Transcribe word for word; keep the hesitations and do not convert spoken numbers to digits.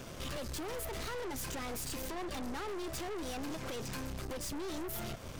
It joins the polymer strands to form a non-Newtonian liquid, which means